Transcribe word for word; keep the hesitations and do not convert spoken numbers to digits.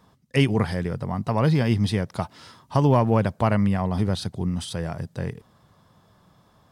ei urheilijoita, vaan tavallisia ihmisiä, jotka haluaa voida paremmin ja olla hyvässä kunnossa ja että ei